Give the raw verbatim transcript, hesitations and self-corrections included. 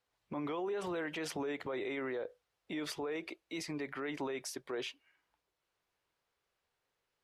Mongolia's largest lake by area, Uvs Lake, is in the Great Lakes Depression.